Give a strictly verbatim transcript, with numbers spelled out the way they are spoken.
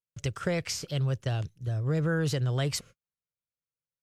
the creeks and with the, the rivers and the lakes.